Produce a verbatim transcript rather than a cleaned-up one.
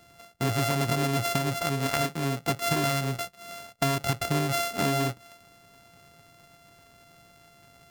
Das ist eine Reminiszenz an die alten Dezimmer, äh, Tattoos, äh,